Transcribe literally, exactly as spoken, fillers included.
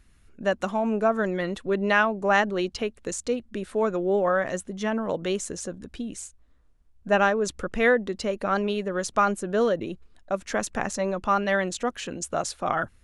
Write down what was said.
that the home government would now gladly take the state before the war as the general basis of the peace, that I was prepared to take on me the responsibility of trespassing upon their instructions thus far.